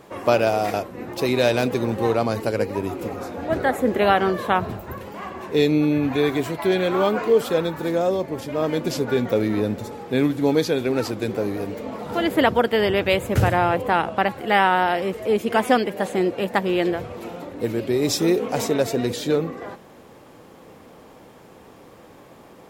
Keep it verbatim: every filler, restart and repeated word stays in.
para seguir adelante con un programa de estas características. ¿Cuántas se entregaron ya? En, desde que yo estoy en el banco se han entregado aproximadamente setenta viviendas. En el último mes se han entregado unas setenta viviendas. ¿Cuál es el aporte del B P S para, esta, para la edificación de estas, estas viviendas? El B P S hace la selección